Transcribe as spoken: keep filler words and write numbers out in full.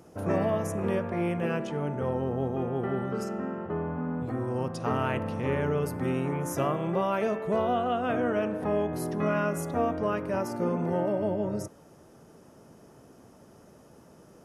Frost nipping at your nose, Yuletide carols being sung by a choir, and folks dressed up like Eskimos.